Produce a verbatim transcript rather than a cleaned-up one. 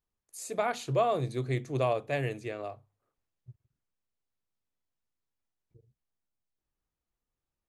七八十磅你就可以住到单人间了。